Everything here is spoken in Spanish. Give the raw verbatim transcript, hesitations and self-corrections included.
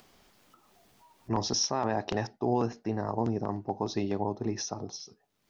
No se sabe a quién estuvo destinado ni tampoco si llegó a utilizarse.